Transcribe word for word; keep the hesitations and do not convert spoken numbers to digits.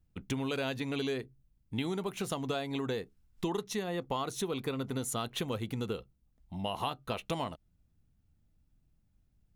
ചുറ്റുമുള്ള രാജ്യങ്ങളിലെ ന്യൂനപക്ഷ സമുദായങ്ങളുടെ തുടർച്ചയായ പാർശ്വവൽക്കരണത്തിന് സാക്ഷ്യം വഹിക്കുന്നത് മഹാകഷ്ടമാണ്.